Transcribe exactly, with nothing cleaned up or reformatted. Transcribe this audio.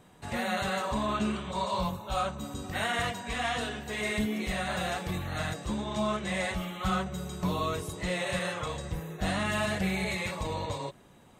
المختار نجى الفتية من أتون النار.